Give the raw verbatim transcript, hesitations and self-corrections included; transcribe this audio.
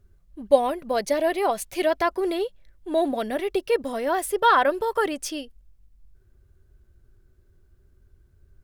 Bond ବଜାରରେ ଅସ୍ଥିରତାକୁ ନେଇ ମୋ ମନରେ ଟିକେ ଭୟ ଆସିବା ଆରମ୍ଭ କରିଛି।